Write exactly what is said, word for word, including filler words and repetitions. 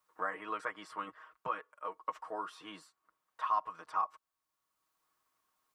right? He looks like he's swinging, but of, of course he's top of the top.